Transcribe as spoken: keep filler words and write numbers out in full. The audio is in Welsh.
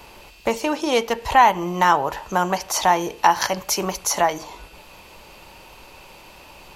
Beth yw hyd y pren nawr mewn metrau a chentimetrau?